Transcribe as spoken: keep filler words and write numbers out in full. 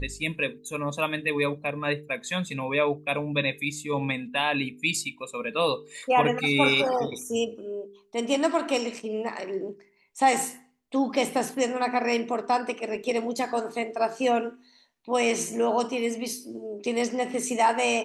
de siempre. So, no solamente voy a buscar una distracción, sino voy a buscar un beneficio mental y físico sobre todo. Sí, porque... porque sí, te entiendo porque el gimnasio, ¿sabes? Tú que estás estudiando una carrera importante que requiere mucha concentración, pues luego tienes, tienes necesidad de